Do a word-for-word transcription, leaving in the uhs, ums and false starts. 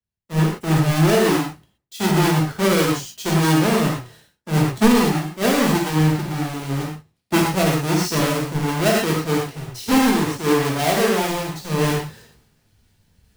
and is ready to be encouraged to move on and doing everything to be more because they serve and replicate continuously without a long term